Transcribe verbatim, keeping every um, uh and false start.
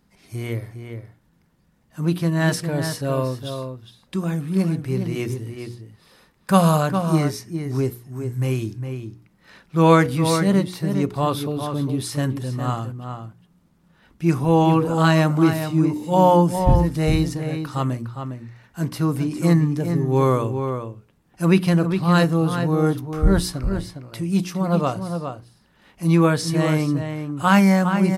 here, here. And we can ask, we can ourselves, ask ourselves, do I really, do I believe, really this? believe this? God, God is, is with, with me. me. Lord, you Lord, said it you to said the apostles, the apostles when you sent, when you them, sent out. them out. Behold, Behold, I am with I am you with all you through the days that are coming, coming until the until end the of end the world. world. And we can, and apply, we can those apply words personally, personally to each, one, to of each one of us. And you are saying, you are saying I am I with